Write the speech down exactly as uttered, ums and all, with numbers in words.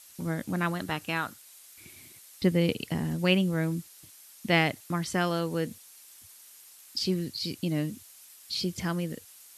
when I went back out to the uh, waiting room, that Marcella would, she, she, you know, she'd tell me that